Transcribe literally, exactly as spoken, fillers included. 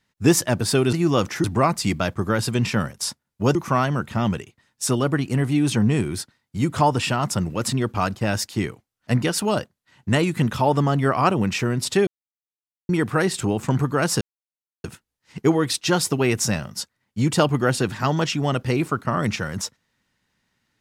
This episode of You Love True is brought to you by Progressive Insurance. Whether crime or comedy, celebrity interviews or news, you call the shots on what's in your podcast queue. And guess what? Now you can call them on your auto insurance too. Your price tool from Progressive. It works just the way it sounds. You tell Progressive how much you want to pay for car insurance,